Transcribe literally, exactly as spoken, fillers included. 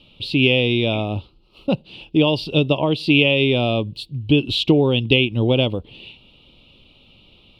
C A, uh, the all uh, the R C A uh, store in Dayton or whatever.